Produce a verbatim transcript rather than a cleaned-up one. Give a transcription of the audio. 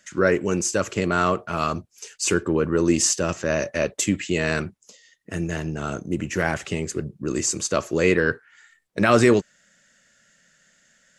right when stuff came out. Um, Circa would release stuff at, at two p.m. and then uh, maybe DraftKings would release some stuff later. And I was able